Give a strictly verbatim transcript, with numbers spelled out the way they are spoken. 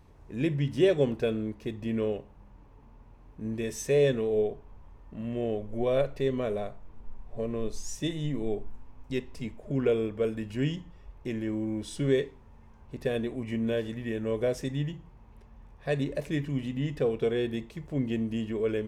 lebbi jeegom tan keddino nde seeno o mo Guatemala hono C E O ƴetti kuulal balɗe joyi e lewru suwe hitande ujunnaji ɗiɗi e nogas e ɗiɗi haɗi athlète uji ɗi tawtorede kippu gendijo olympique